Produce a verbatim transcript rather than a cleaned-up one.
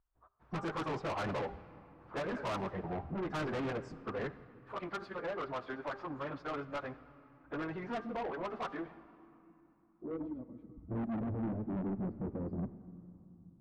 What's their personal spell? Hiding Bubble. That is far more capable. How many times a day you have it prepared? Fucking purposely like Agros monsters. It's like some random spell that does nothing. And then he decides in the bubble. What the fuck, dude? What did you know, question?